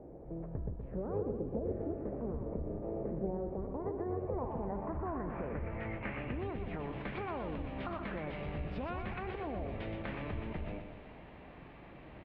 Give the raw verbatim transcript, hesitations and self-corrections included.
Troy is a basic performance. There is an evergreen selection of performances. Musicals, plays, operas, jazz, and more.